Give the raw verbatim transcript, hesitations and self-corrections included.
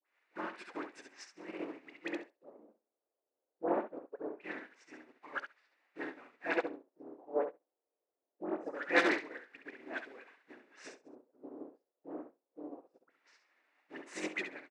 consequences slowly beget lack of coherency in the parts and of atoms in the whole. These are everywhere to be met with in the system of moves and philosophies, and seem to have